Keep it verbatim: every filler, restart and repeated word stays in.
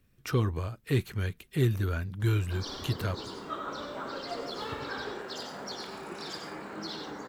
Çorba, ekmek, eldiven, gözlük, kitap.